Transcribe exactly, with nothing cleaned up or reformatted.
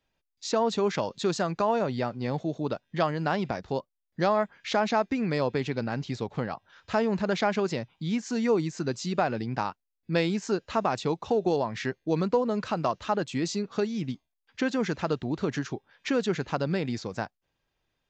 削球手就像膏药一样黏糊糊的，让人难以摆脱。然而，莎莎并没有被这个难题所困扰，她用她的杀手锏一次又一次地击败了琳达。每一次她把球扣过网时，我们都能看到她的决心和毅力，这就是她的独特之处，这就是她的魅力所在。